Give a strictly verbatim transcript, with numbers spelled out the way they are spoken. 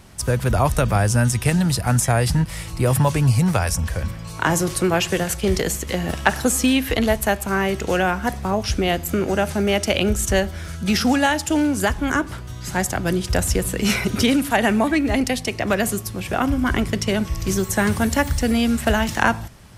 wird auch dabei sein. Sie kennen nämlich Anzeichen, die auf Mobbing hinweisen können. Also zum Beispiel, das Kind ist äh, aggressiv in letzter Zeit oder hat Bauchschmerzen oder vermehrte Ängste. Die Schulleistungen sacken ab. Das heißt aber nicht, dass jetzt in jedem Fall dann Mobbing dahinter steckt, aber das ist zum Beispiel auch nochmal ein Kriterium. Die sozialen Kontakte nehmen vielleicht ab.